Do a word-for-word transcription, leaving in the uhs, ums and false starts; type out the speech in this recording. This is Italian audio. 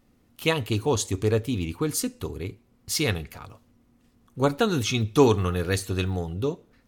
che anche i costi operativi di quel settore siano in calo. Guardandoci intorno nel resto del mondo,